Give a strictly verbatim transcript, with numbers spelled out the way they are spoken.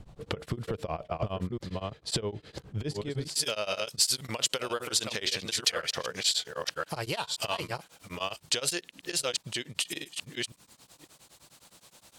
but food for thought. Um, so this gives uh, much better representation to territories. Uh, yeah. Um, yeah. Does it? Is, uh, do, do,